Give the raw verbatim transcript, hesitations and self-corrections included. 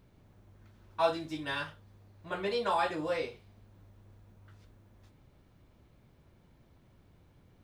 เอาจริงๆนะมันไม่ได้น้อยเลยเว้ย